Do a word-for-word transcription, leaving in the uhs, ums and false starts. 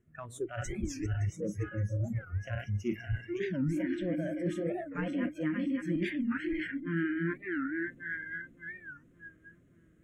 告诉大家一起来做这个家庭祭坛。很想做的就是把它讲一集。